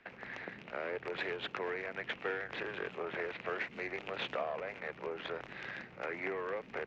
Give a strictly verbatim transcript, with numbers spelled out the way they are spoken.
Uh, it was his Korean experiences. It was his first meeting with Stalin. It was uh, uh, Europe. It